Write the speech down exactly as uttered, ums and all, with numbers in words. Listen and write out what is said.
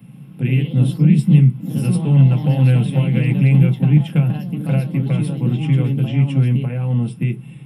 Prijetno s koristnim, zastonj napolnijo svojega jeklenega količka, hkrati pa sporočijo tržiču in pa javnosti,